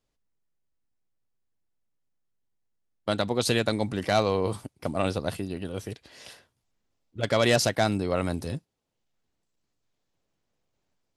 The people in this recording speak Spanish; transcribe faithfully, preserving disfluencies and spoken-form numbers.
Bueno, tampoco sería tan complicado camarones al ajillo, quiero decir. Lo acabaría sacando igualmente, ¿eh?